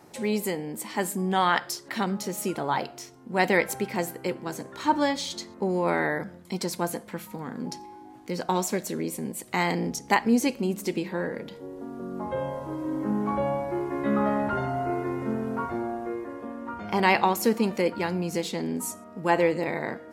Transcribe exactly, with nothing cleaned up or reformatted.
reasons has not come to see the light, whether it's because it wasn't published or it just wasn't performed. There's all sorts of reasons, and that music needs to be heard. And I also think that young musicians, whether they're